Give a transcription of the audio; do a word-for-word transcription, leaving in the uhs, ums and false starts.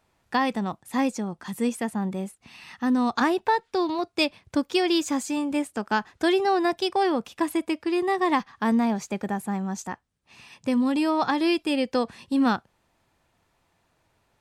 ガイドの西条和久さんです。あの iPad を持って時折写真ですとか鳥の鳴き声を聞かせてくれながら案内をしてくださいました。で、森を歩いていると今